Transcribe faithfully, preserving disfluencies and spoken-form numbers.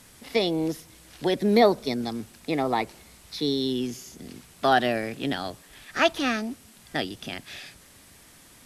things with milk in them. You know, like cheese and butter, you know. I can. No, you can't.